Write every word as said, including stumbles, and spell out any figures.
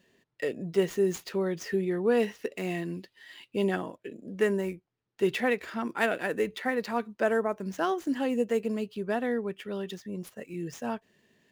uh, this is towards who you're with, and, you know, then they they try to come I don't I they try to talk better about themselves and tell you that they can make you better, which really just means that you suck.